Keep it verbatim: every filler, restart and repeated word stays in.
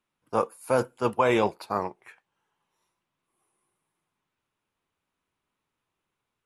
that fed the whale tank.